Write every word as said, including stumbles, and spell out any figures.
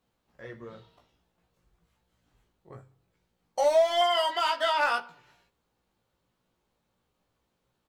Hey, bro. What? Oh my God!